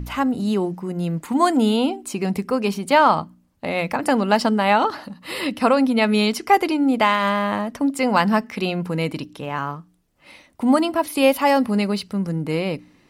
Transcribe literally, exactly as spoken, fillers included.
삼이오구 님 부모님 지금 듣고 계시죠? 네, 깜짝 놀라셨나요? 결혼기념일 축하드립니다. 통증 완화 크림 보내드릴게요. 굿모닝 팝스에 사연 보내고 싶은 분들